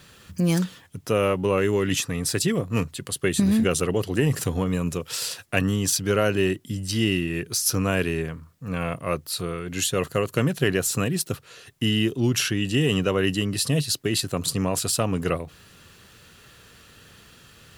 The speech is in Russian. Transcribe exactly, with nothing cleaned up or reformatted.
Нет. Это была его личная инициатива. Ну, типа, Спейси mm-hmm. нафига заработал денег к тому моменту. Они собирали идеи, сценарии от режиссеров короткого метра или от сценаристов, и лучшие идеи они давали деньги снять, и Спейси там снимался, сам играл.